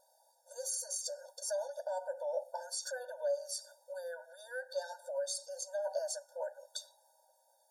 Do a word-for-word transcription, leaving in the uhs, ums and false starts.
This system is only operable on straightaways where rear downforce is not as important.